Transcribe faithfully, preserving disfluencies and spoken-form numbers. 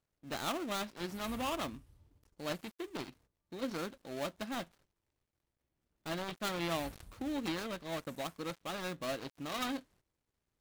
The hourglass isn't on the bottom, like it should be. Blizzard, what the heck? I know it's trying to be all cool here, like, oh, it's a Black Widow spider, but it's not.